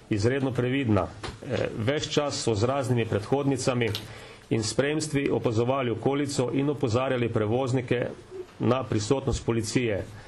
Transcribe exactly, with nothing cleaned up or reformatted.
izredno previdna. Ves čas so z raznimi predhodnicami in spremstvi opazovali okolico in opozarjali prevoznike na prisotnost policije.